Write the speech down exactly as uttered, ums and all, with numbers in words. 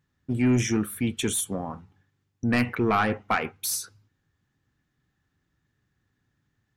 Usual features one. Neck lie pipes.